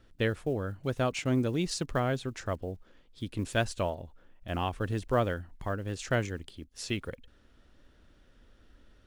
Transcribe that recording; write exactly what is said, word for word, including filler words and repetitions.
Therefore, without showing the least surprise or trouble, he confessed all, and offered his brother part of his treasure to keep the secret.